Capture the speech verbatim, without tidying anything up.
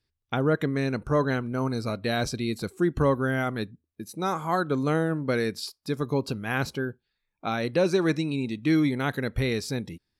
I recommend a program known as Audacity. It's a free program. It, it's not hard to learn, but it's difficult to master. Uh, it does everything you need to do. You're not going to pay a cent.